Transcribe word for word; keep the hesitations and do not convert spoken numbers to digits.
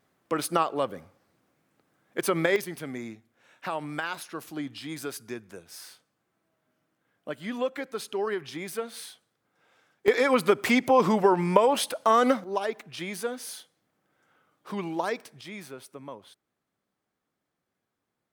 but it's not loving. It's amazing to me how masterfully Jesus did this. Like, you look at the story of Jesus, it, it was the people who were most unlike Jesus who liked Jesus the most.